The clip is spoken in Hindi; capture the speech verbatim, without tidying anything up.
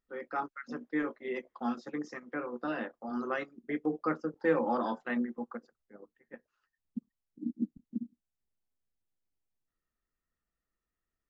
तो एक काम कर सकते हो कि एक काउंसलिंग सेंटर होता है, ऑनलाइन भी बुक कर सकते हो और ऑफलाइन भी बुक कर सकते हो, ठीक है।